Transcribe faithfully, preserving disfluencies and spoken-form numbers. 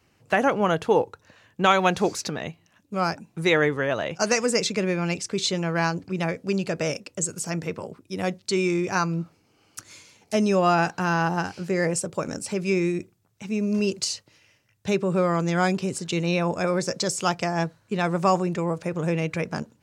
They don't want to talk. No one talks to me. Right. Very rarely. Oh, that was actually going to be my next question around, you know, when you go back, is it the same people? You know, do you, um, in your uh, various appointments, have you have you met people who are on their own cancer journey, or, or is it just like a, you know, revolving door of people who need treatment?